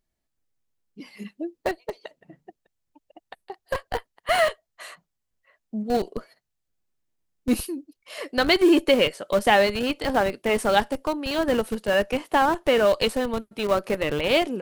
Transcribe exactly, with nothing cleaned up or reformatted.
Bu- No me dijiste eso, o sea, me dijiste, o sea, te desahogaste conmigo de lo frustrada que estabas, pero eso me motivó a querer leerlo.